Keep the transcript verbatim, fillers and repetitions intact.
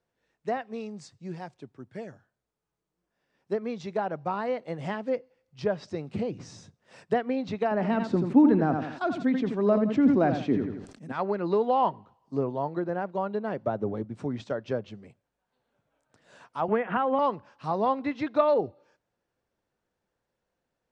That means you have to prepare. That means you got to buy it and have it just in case. That means you got to have some food in the house. I was preaching for Love and Truth last year, and I went a little long, a little longer than I've gone tonight, by the way, before you start judging me. I went, how long? How long did you go?